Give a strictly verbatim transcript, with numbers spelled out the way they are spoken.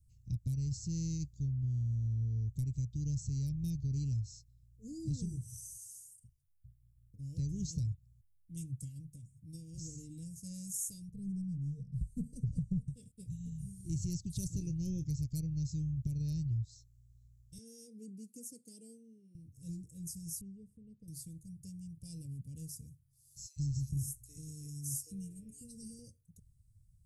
Aparece como caricatura, se llama Gorillaz. Es un... oh, ¿Te gusta? Claro. Me encanta. No, Gorillaz es soundtrack de mi vida. ¿Y si escuchaste sí. lo nuevo que sacaron hace un par de años? Ah, vi, vi que sacaron el, el sencillo fue una canción con Tame Impala, me parece. Sí, sí, sí. Este, sí, no me acuerdo